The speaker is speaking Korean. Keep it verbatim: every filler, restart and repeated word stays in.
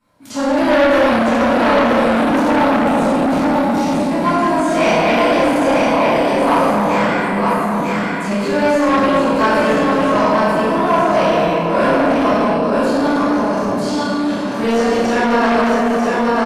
그래서 계절마다 계절마다